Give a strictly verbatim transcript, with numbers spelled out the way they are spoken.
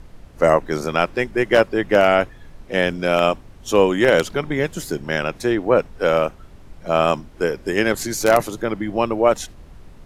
Falcons, and I think they got their guy. And uh, so, yeah, it's going to be interesting, man. I tell you what, uh, um, the, the N F C South is going to be one to watch